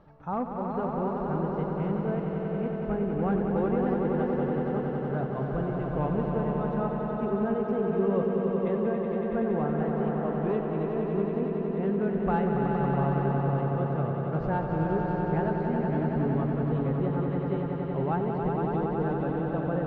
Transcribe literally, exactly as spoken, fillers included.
Out of the box हामीले चाहिँ Android eight point one ओरियोलाई देख्न सक्छौँ र कम्पनीले प्रमिस गरेको छ कि उनीहरूले चाहिँ यो एन्ड्रोइड eight point one लाई चाहिँ अपग्रेड दिनेछ जुन चाहिँ एन्ड्रोइड five हुने सम्भावना रहेको छ। र साथीहरू ग्यालेक्सी भ्यू टू मा पनि यदि हामीले चाहिँ वायरलेस टेक्नोलोजीको कुरा गर्यौं तपाईले